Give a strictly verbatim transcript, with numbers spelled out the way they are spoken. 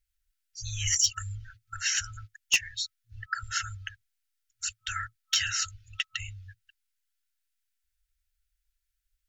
He is the owner of Film Pictures and co-founder of Dark Castle Entertainment.